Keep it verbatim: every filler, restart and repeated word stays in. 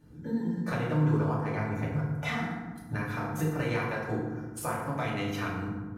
คราวนี้ต้องดูแล้วว่าภรรยามีใครบ้างนะครับซึ่งภรรยาจะถูกใส่เข้าไปในชั้น